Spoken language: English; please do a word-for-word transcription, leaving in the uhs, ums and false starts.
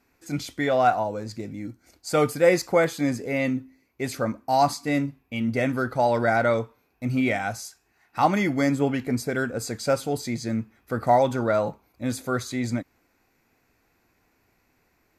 And spiel I always give you. So today's question is in is from Austin in Denver, Colorado, and he asks, how many wins will be considered a successful season for Karl Dorrell in his first season?